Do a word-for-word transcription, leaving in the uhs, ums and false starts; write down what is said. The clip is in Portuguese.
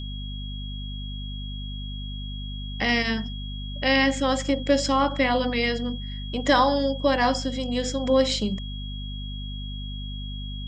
É, é, são as que o pessoal apela mesmo. Então, Coral Souvenir são boas tintas.